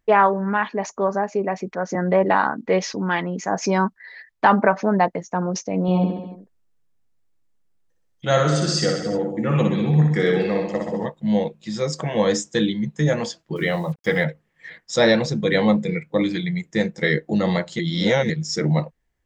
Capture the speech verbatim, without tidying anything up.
que aún más las cosas y la situación de la deshumanización tan profunda que estamos teniendo. Claro, eso es cierto, opino lo mismo porque de una u otra forma, como quizás como este límite ya no se podría mantener. O sea, ya no se podría mantener cuál es el límite entre una máquina y el ser humano.